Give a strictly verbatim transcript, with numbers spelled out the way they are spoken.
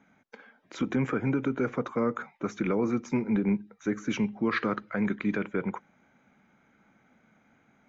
Zudem verhinderte der Vertrag, dass die Lausitzen in den sächsischen Kurstaat eingegliedert werden konnten.